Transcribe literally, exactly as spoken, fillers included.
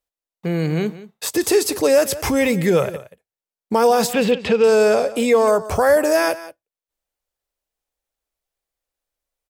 Mm-hmm. Statistically, that's pretty good. My last visit to the E R prior to that,